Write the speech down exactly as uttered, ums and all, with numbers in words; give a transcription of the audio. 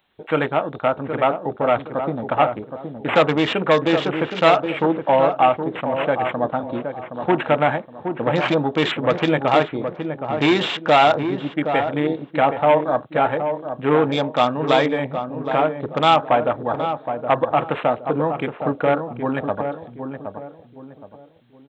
का उद्घाटन के बाद उपराष्ट्रपति ने कहा कि इस अधिवेशन का उद्देश्य शिक्षा, शोध और आर्थिक समस्या के समाधान की खोज करना है। तो वहीं सीएम भूपेश बघेल ने कहा कि देश का जीडीपी पहले क्या था और अब क्या है, जो नियम कानून लाए गए हैं उनका कितना फायदा हुआ है। अब अर्थशास्त्रियों के खुलकर बोलने का वक्त।